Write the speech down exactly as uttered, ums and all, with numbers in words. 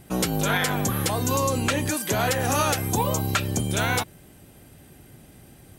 Damn. My little niggas got it hot.